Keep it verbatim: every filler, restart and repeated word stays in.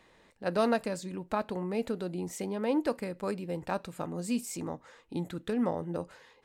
La donna che ha sviluppato un metodo di insegnamento che è poi diventato famosissimo in tutto il mondo